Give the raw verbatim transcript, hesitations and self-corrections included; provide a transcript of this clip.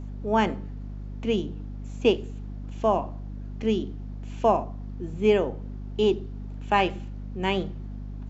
one three six four three four zero eight five nine.